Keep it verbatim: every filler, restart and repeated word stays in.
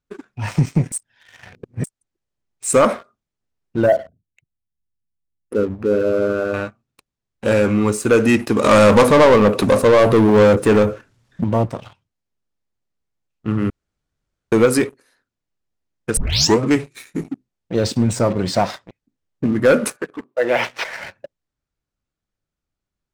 صح؟ لا. طب آه، آه، الممثلة دي بتبقى بطلة ولا بتبقى طالعة عدو كده؟ بطل. مم. غازي. وهبي. ياسمين صبري صح. بجد؟ بجد.